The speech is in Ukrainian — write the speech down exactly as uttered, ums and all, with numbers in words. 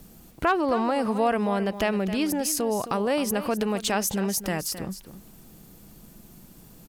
Правило, ми говоримо на теми бізнесу, але й знаходимо час на мистецтво.